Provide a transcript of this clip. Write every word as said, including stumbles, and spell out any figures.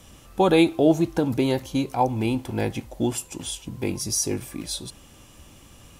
Porém, houve também aqui aumento, né, de custos de bens e serviços.